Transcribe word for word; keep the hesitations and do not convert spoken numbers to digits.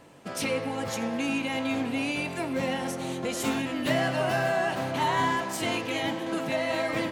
Take what you need and you leave the rest. They should have never have taken the very